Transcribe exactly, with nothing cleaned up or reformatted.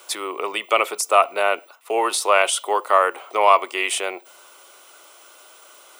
to elitebenefits dot net forward slash scorecard, no obligation.